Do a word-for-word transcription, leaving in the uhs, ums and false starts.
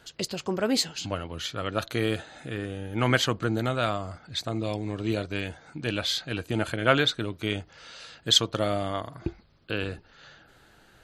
estos compromisos? Bueno, pues la verdad es que eh, no me sorprende nada estando a unos días de, de las elecciones generales. Creo que es otra... Eh,